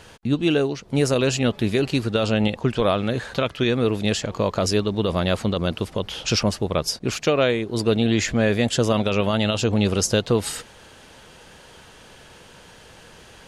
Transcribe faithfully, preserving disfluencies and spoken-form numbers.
Jubileusz, niezależnie od tych wielkich wydarzeń kulturalnych, traktujemy również jako okazję do budowania fundamentów pod przyszłą współpracę. Już wczoraj uzgodniliśmy większe zaangażowanie naszych uniwersytetów